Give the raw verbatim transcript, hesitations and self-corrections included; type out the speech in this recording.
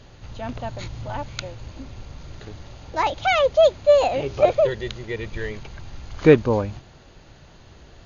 jumped up and slapped her. Okay. Like, hey, take this! Hey, Buster, did you get a drink? Good boy.